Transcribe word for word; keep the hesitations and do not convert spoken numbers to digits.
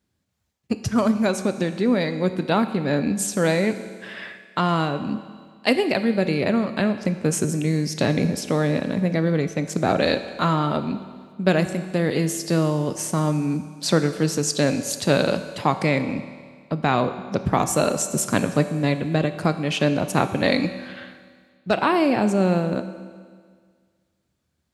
telling us what they're doing with the documents, right? Um, I think everybody, I don't, I don't think this is news to any historian. I think everybody thinks about it. Um, but I think there is still some sort of resistance to talking about the process, this kind of like metacognition that's happening. But I, as a